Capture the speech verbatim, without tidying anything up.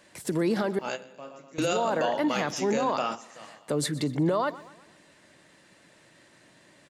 three hundred water, and half were not. Those who did not